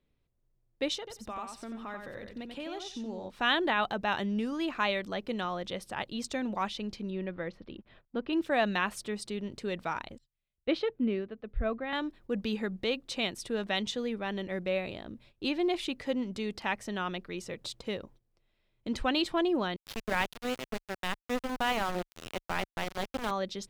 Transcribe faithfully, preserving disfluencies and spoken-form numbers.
Bishop's boss from Harvard, Michaela Shmuel, found out about a newly hired lichenologist at Eastern Washington University, looking for a master's student to advise. Bishop knew that the program would be her big chance to eventually run an herbarium, even if she couldn't do taxonomic research too. In twenty twenty-one, she graduated with her master's in biology, advised by lichenologist